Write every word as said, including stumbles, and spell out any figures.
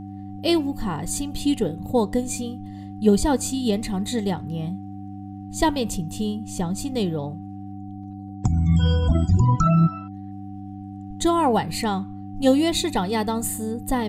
A 五 卡新批准或更新，有效期延长至两年。下面请听详细内容。周二晚上，纽约市长亚当斯在